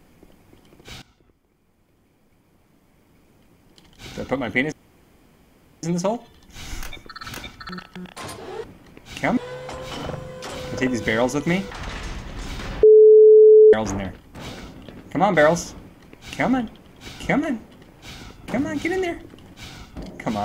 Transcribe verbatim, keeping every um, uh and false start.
Do I put my penis in this hole? Come. Can I take these barrels with me? Barrels in there. Come on, barrels. Come on. Come on. Come on, get in there.